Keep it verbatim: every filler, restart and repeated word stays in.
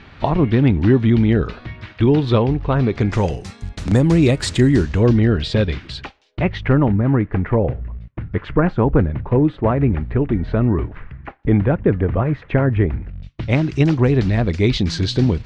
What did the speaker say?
auto-dimming rearview mirror, dual zone climate control, memory exterior door mirror settings, external memory control, express open and close sliding and tilting sunroof, inductive device charging, and integrated navigation system with